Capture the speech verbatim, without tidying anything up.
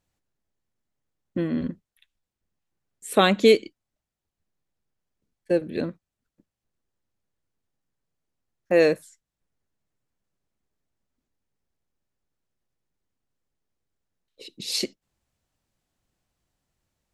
Hmm. Sanki tabii canım. Evet. Ş-